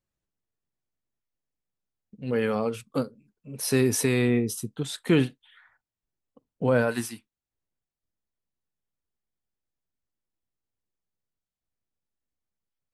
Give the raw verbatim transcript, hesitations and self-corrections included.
Oui, euh, je- euh, c'est, c'est, c'est tout ce que je... Ouais, allez-y.